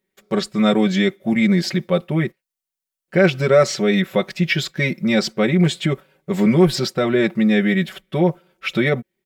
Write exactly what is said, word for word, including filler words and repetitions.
в простонародье куриной слепотой, каждый раз своей фактической неоспоримостью вновь заставляет меня верить в то, что я